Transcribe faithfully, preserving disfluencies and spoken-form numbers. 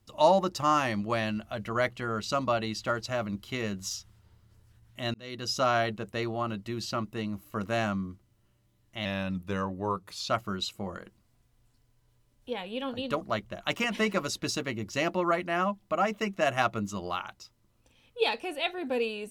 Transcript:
all the time when a director or somebody starts having kids and they decide that they want to do something for them and their work suffers for it. Yeah, you don't need... I don't like that. I can't think of a specific example right now, but I think that happens a lot. Yeah, because everybody's